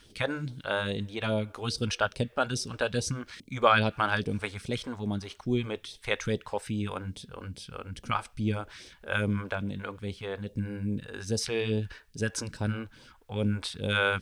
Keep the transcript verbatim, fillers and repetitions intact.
kennen. Äh, in jeder größeren Stadt kennt man das unterdessen. Überall hat man halt irgendwelche Flächen, wo man sich cool mit Fairtrade-Coffee und, und, und Craft-Bier ähm, dann in irgendwelche netten Sessel setzen kann. Und äh,